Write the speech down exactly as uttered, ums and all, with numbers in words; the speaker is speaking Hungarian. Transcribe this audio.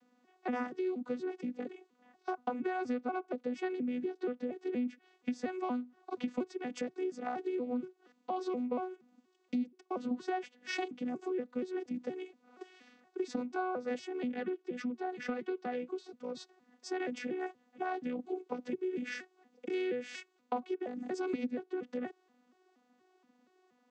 Rádió közvetíteni. Amiben azért alapvetően semmi média történet nincs, hiszen van, aki foci meccset néz rádión. Azonban itt az úszást senki nem fogja közvetíteni. Viszont az esemény előtt és utáni sajtótájékoztató szerencsére rádiókompatibilis, és akiben ez a média történet